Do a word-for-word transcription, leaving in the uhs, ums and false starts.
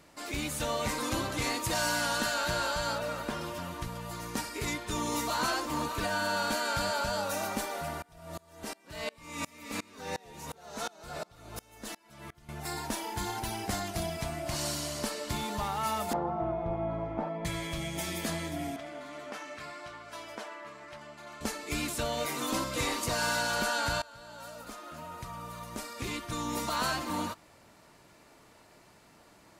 Pisau kecap itu baru kelak Pisau kecap itu baru